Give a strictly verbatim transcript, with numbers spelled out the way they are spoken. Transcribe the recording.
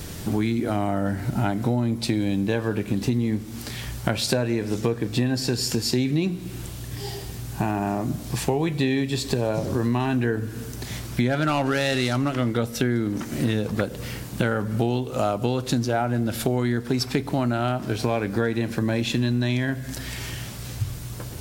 We are uh, going to endeavor to continue our study of the book of Genesis this evening. Uh, before we do, just a reminder, if you haven't already, I'm not going to go through it, but there are bull, uh, bulletins out in the foyer. Please pick one up. There's a lot of great information in there.